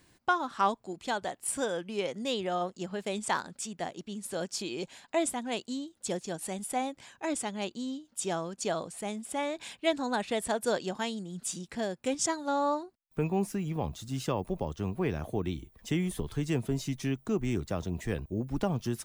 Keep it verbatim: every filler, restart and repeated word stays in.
报好股票的策略内容也会分享，记得一并索取二三二一九九三三二三二一九九三三。认同老师的操作，也欢迎您即刻跟上喽。本公司以往之绩效不保证未来获利，且与所推荐分析之个别有价证券无不当之